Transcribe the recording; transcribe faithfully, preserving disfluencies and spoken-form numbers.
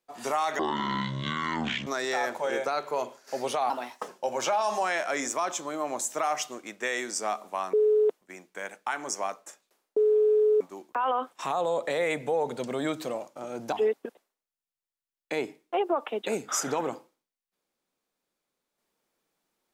draga, nježna je, tako je. Tako. Obožavamo je. Obožavamo je, a izvačemo, imamo strašnu ideju za Vandu Winter. Ajmo zvat. Halo. Halo, ej, Bog, dobro jutro. Uh, da. Ej. Ej, Bog, Keđo. Ej, si dobro?